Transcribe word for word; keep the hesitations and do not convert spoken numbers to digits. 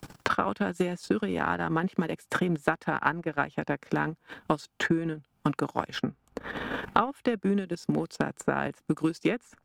vertrauter, sehr surrealer, manchmal extrem satter, angereicherter Klang aus Tönen und Geräuschen. Auf der Bühne des Mozartsaals begrüßt jetzt